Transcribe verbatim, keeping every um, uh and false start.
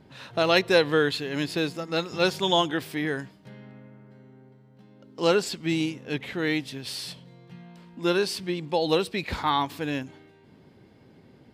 I like that verse. I mean, it says, let, let us no longer fear. Let us be uh, courageous. Let us be bold. Let us be confident.